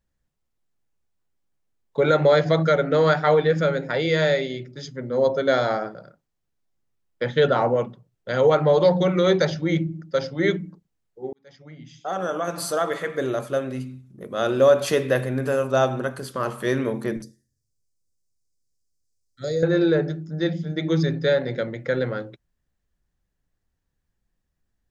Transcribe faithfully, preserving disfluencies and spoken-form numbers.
كل ما هو يفكر إن هو يحاول يفهم الحقيقة يكتشف إن هو طلع في خدعة برضه. هو الموضوع كله إيه؟ تشويق تشويق وتشويش. انا الواحد الصراحه بيحب الافلام دي، يبقى اللي هو تشدك ان انت تفضل قاعد مركز مع الفيلم وكده. هي دي ال- دي دي دي الجزء التاني كان بيتكلم عن